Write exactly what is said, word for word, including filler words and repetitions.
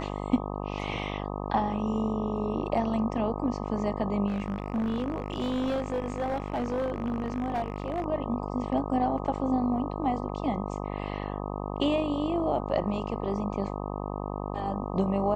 Aí ela entrou, começou a fazer academia junto comigo e às vezes ela faz no mesmo horário que eu agora. Inclusive agora ela tá fazendo muito mais do que antes. E aí eu meio que apresentei do meu